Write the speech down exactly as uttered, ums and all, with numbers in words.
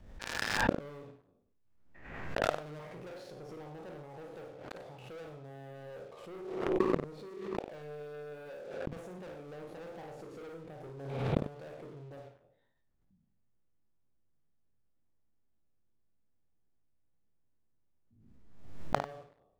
ما حكيتلكش تفاصيل عامة. انا عرفت حرفيا قشور ماشي، بس انت لو اتفرجت على السلسلة دي انت هتدمنها، انا متأكد من ده. اه